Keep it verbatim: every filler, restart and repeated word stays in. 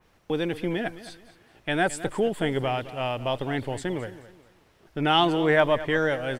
within a few minutes. And that's the cool thing about, uh, about the rainfall simulator. The nozzle we have up here is